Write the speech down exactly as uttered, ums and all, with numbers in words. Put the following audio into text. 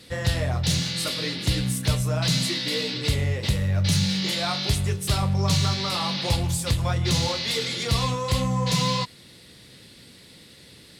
Запретит сказать тебе нет, и опустится плавно на пол все твое белье.